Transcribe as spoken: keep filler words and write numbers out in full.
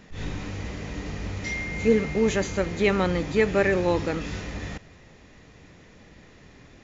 фильм ужасов демоны деборы логан